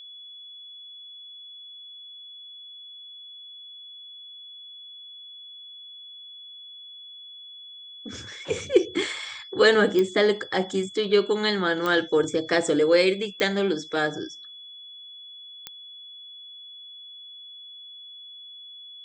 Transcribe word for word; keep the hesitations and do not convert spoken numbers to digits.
Bueno, aquí está, el- aquí estoy yo con el manual, por si acaso. Le voy a ir dictando los pasos.